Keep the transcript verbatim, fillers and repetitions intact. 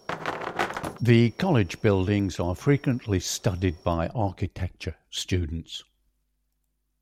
The college buildings are frequently studied by architecture students.